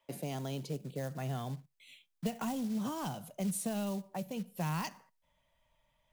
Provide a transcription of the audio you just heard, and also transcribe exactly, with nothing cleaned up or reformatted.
family and taking care of my home that I love. And so I think that